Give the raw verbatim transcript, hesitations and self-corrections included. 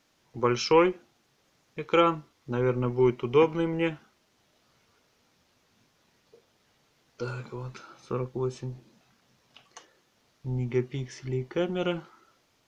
большой экран, наверное, будет удобный мне. Так, вот, сорок восемь мегапикселей камера.